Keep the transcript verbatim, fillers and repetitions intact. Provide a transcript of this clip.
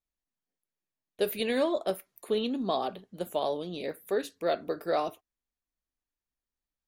The funeral of Queen Maud the following year first brought Berggrav